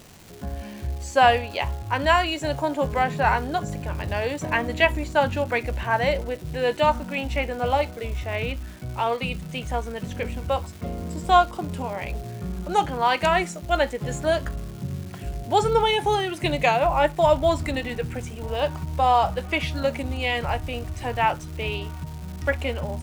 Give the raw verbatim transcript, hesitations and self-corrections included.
So yeah, I'm now using a contour brush that I'm not sticking up my nose, and the Jeffree Star Jawbreaker palette with the darker green shade and the light blue shade. I'll leave the details in the description box to start contouring. I'm not gonna lie guys, when I did this look, wasn't the way I thought it was gonna go. I thought I was gonna do the pretty look, but the fish look in the end I think turned out to be freaking awesome.